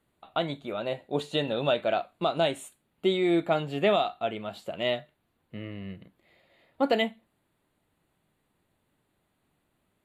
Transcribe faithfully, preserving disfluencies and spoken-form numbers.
兄貴はね、教えんの上手いから、まあ、ナイスっていう感じではありましたね。うん。またね、